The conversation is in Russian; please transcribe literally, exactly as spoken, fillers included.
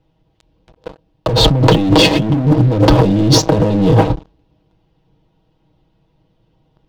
посмотреть фильм «На твоей стороне».